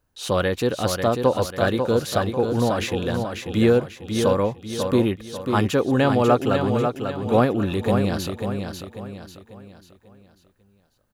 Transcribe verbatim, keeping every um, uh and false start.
सोऱ्याचेर आसता तो अबकारी कर सामको उणो आशिल्ल्यान बियर, सोरो, स्पिरिट हांच्या उण्या मोलाक लागून गोंय उल्लेखनीय आसा.